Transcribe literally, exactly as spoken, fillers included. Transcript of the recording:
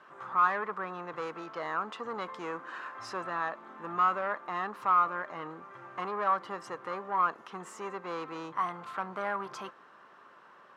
prior to bringing the baby down to the N I C U so that the mother and father and any relatives that they want can see the baby. And from there we take